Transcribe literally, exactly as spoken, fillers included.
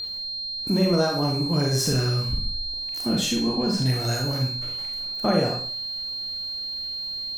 The name of that one was, uh, oh shoot, what was the name of that one? Oh yeah.